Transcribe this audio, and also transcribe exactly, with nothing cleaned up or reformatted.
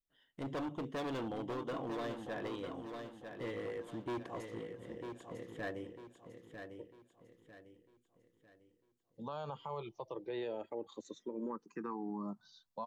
انت ممكن تعمل الموضوع ده اونلاين فعليا، آه، في البيت اصلا، آه، فعليا فعليا فعليا. والله انا احاول الفتره الجايه احاول اخصص لهم وقت كده و...